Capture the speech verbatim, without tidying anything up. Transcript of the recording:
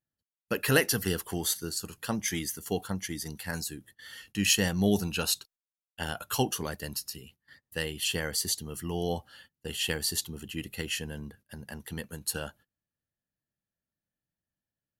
But collectively, of course, the sort of countries, the four countries in Kanzuk, do share more than just uh, a cultural identity. They share a system of law, they share a system of adjudication and, and, and commitment to